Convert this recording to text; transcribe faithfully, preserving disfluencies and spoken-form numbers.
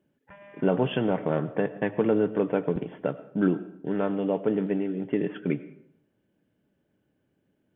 La voce narrante è quella del protagonista, Blue, un anno dopo gli avvenimenti descritti.